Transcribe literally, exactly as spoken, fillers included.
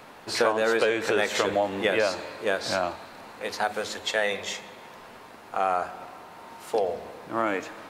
so there is a connection. From one, yes, yeah. yes. Yeah. It happens to change uh, form. Right.